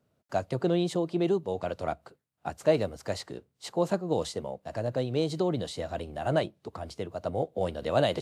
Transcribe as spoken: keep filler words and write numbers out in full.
楽曲の印象を決めるボーカルトラック。扱いが難しく、試行錯誤をしてもなかなかイメージ通りの仕上がりにならないと感じている方も多いのではないでしょうか。